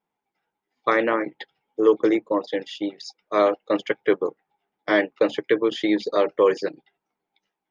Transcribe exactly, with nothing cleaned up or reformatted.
Finite, locally constant sheaves are constructible, and constructible sheaves are torsion.